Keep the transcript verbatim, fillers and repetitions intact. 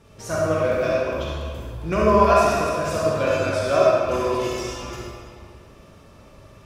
Está correcta de coche. No lo hagas si estás pensando quedarte en la ciudad por los días.